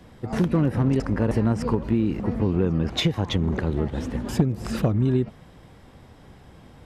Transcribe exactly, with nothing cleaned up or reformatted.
Sunt unele familii în care se nasc copii cu probleme. Ce facem în cazurile astea? Sunt familii